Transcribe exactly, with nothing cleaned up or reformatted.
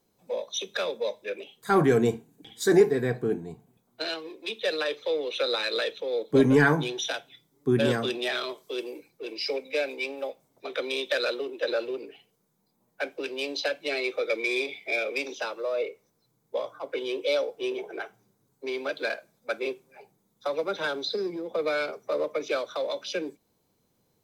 บอกสิบเก้าบอกเดี๋ยวนี้เท่าเดียวนี่ชนิดใดๆปืนนี่เอ่อมีแต่ไรเฟิลสลายไรเฟิลปืนยาวยิงสัตว์ปืนยาวปืนยาวปืนปืนโชตกันยิงนกมันก็มีแต่ละรุ่นแต่ละรุ่นอันปืนยิงสัตว์ใหญ่ข่อยก็มีเอ่อวินสามร้อยบอกเข้าไปยิงแอลยิงอย่างนั้นมีหมดแหละบัดนี้เขาก็มาถามซื้ออยู่ค่อยว่าเพราะว่าเพิ่นสิเอาเข้าออคชั่น